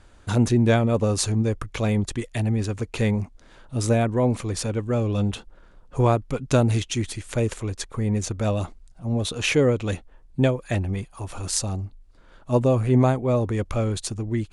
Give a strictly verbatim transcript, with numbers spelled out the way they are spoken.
hunting down others whom they proclaimed to be enemies of the king, as they had wrongfully said of Roland, who had but done his duty faithfully to Queen Isabella, and was assuredly no enemy of her son, although he might well be opposed to the weak